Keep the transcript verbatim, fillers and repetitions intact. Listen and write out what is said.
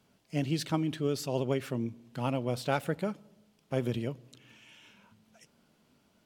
and he's coming to us all the way from Ghana, West Africa, by video.